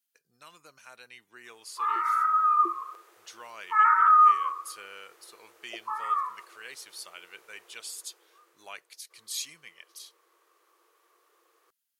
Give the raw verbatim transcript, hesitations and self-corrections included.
none of them had any real sort of drive, it would appear, to sort of be involved in the creative side of it. They just liked consuming it.